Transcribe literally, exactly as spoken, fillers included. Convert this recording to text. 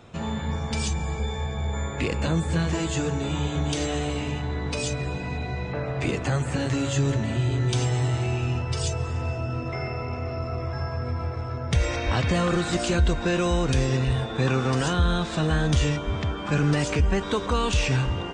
Pietanza dei giorni miei, pietanza dei giorni miei. A te ho rosicchiato per ore, per ora una falange, per me che petto coscia.